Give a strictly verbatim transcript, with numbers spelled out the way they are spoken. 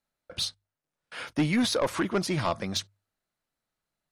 The use of frequency hopping